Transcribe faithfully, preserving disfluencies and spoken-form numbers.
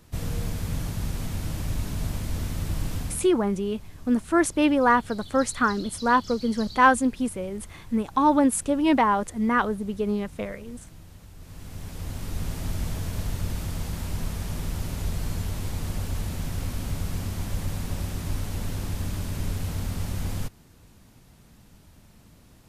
See, Wendy, when the first baby laughed for the first time, its laugh broke into a thousand pieces, and they all went skipping about, and that was the beginning of fairies.